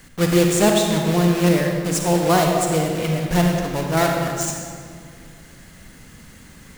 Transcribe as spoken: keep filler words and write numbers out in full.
With the exception of one year, his whole life is hid in impenetrable darkness.